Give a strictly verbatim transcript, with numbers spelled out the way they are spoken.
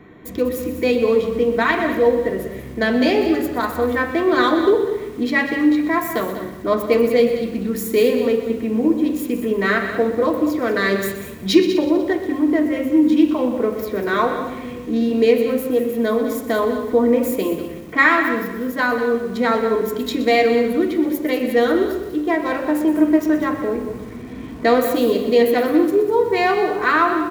que eu citei hoje, tem várias outras na mesma situação, já tem laudo e já tem indicação. Nós temos a equipe do SER, uma equipe multidisciplinar com profissionais de ponta que muitas vezes indicam um profissional e mesmo assim eles não estão fornecendo. Casos dos alunos, de alunos que tiveram nos últimos três anos e que agora está sem professor de apoio. Então assim, a criança ela não desenvolveu algo